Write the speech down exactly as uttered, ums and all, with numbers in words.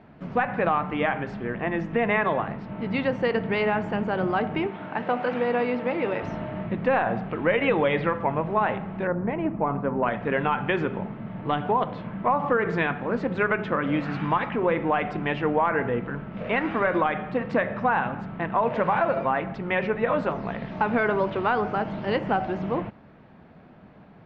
reflected off the atmosphere and is then analyzed. Did you just say that radar sends out a light beam? I thought that radar used radio waves. It does, but radio waves are a form of light. There are many forms of light that are not visible. Like what? Well, for example, this observatory uses microwave light to measure water vapor, infrared light to detect clouds, and ultraviolet light to measure the ozone layer. I've heard of ultraviolet light, and it's not visible.